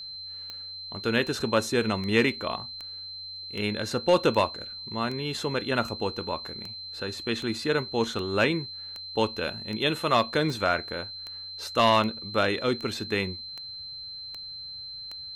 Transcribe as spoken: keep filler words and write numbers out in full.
Antoinette is gebaseer in Amerika en is 'n pottebakker, maar nie sommer enige pottebakker nie. Sy spesialiseer in porselein potte en een van haar kunswerke staan by oud-president